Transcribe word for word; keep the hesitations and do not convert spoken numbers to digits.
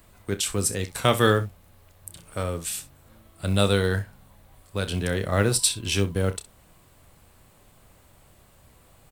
which was a cover of another legendary artist, Gilberto